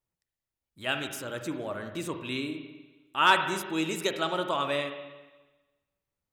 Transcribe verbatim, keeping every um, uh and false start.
ह्या मिक्सराची वॉरंटी सोंपली? आठ दीस पयलींच घेतला मरे तो हांवें!